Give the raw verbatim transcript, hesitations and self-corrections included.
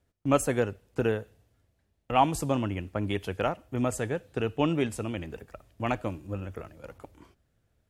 விமர்சகர் திரு ராமசுப்ரமணியன் பங்கேற்றிருக்கிறார். விமர்சகர் திரு பொன் வில்சனும் இணைந்திருக்கிறார். வணக்கம் விருந்தினர்கள் அனைவருக்கும்.